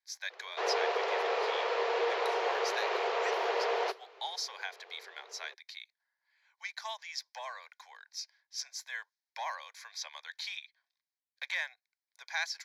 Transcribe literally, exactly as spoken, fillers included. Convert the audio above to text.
that go outside the given key. The chords that go with those notes will also have to be from outside the key. We call these borrowed chords, since they're borrowed from some other key. Again, the passage